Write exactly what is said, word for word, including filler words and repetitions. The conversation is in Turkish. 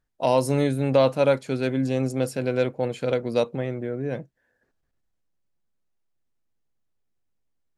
Ağzını yüzünü dağıtarak çözebileceğiniz meseleleri konuşarak uzatmayın diyordu ya.